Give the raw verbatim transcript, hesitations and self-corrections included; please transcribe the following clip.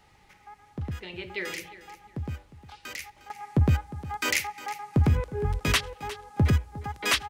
It's gonna get dirty.